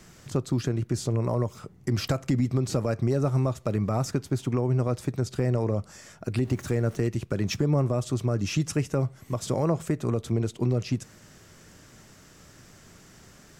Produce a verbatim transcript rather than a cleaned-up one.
zuständig bist, sondern auch noch im Stadtgebiet Münsterwald mehr Sachen machst. Bei den Baskets bist du, glaube ich, noch als Fitnesstrainer oder Athletiktrainer tätig. Bei den Schwimmern warst du es mal. Die Schiedsrichter machst du auch noch fit oder zumindest unseren Schiedsrichter.